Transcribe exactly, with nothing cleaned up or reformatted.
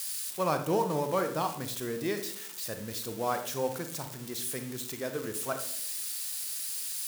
"Well, I don't know about that, Mister Idiot," said Mister Whitechoker, tapping his fingers together reflect.